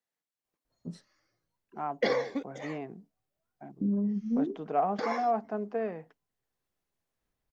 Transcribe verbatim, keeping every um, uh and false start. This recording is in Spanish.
Ah, pues, pues bien. Bueno, pues Ujú. tu trabajo suena bastante,